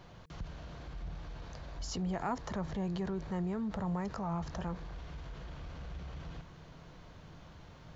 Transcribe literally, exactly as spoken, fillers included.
семья авторов реагирует на мемы про майкла автора